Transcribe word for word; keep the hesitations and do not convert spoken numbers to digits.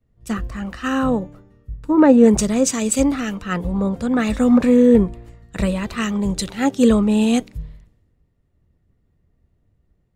จากทางเข้าผู้มาเยือนจะได้ใช้เส้นทางผ่านอุโมงค์ต้นไม้ร่มรื่นระยะทาง หนึ่งจุดห้า กิโลเมตร